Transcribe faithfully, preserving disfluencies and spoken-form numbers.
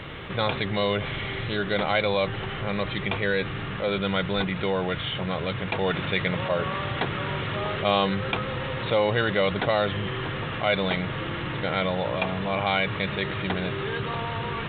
agnostic mode. You're going to idle up. I don't know if you can hear it other than my blendy door, which I'm not looking forward to taking apart. Um, so here we go. The car's idling. It's going to idle uh, a lot high. It's going to take a few minutes.